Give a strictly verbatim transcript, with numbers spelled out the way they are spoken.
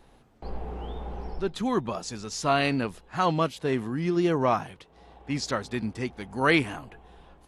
The tour bus is a sign of how much they've really arrived. These stars didn't take the Greyhound.